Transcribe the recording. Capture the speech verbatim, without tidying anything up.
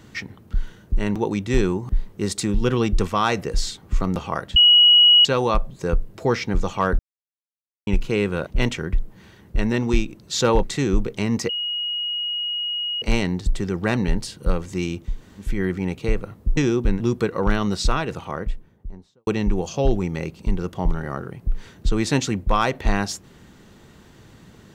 And what we do is to literally divide this from the heart. Sew up the portion of the heart vena cava entered, and then we sew a tube end to end to the remnant of the inferior vena cava tube and loop it around the side of the heart and sew it into a hole we make into the pulmonary artery. So we essentially bypass